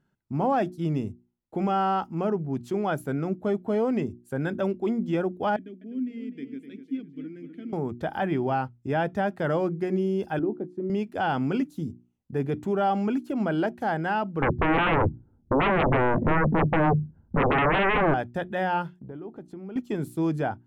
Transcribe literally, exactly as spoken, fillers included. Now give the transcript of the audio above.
mawaƙi ne kuma marubucin wasannin kwaikwayo ne, sannan ɗan ƙungiyar ƙwadago ne daga tsakiyar birnin Kano ta Arewa. Ya taka rawar gani a lokacin miƙa mulki daga Turawan mulkin mallaka na Birtaniya ta ɗaya da lokacin mulkin soja.